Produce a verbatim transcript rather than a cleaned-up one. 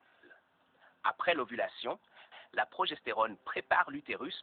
Après l'ovulation, la progestérone prépare l'utérus